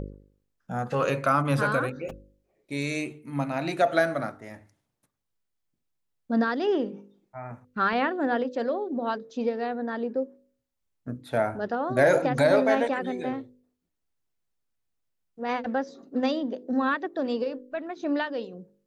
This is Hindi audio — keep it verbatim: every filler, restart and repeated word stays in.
हाँ, तो एक काम ऐसा हाँ। करेंगे कि मनाली का प्लान बनाते हैं। मनाली। हाँ। हाँ यार, मनाली चलो, बहुत अच्छी जगह है मनाली तो। अच्छा। गए बताओ कैसे गए हो चलना है, पहले कि क्या नहीं करना गए है। हो? मैं बस नहीं, वहां तक तो नहीं गई, बट मैं शिमला गई हूँ।